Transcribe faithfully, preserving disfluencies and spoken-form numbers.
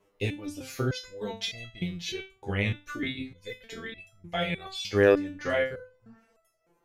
It was the first World Championship Grand Prix victory by an Australian driver.